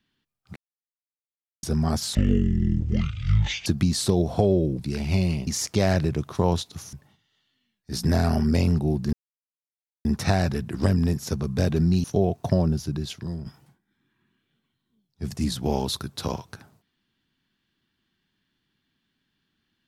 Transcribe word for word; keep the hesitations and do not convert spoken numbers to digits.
And my soul used to be so whole, your hand scattered across the f- is now mangled and, and tattered, the remnants of a better me, four corners of this room. If these walls could talk.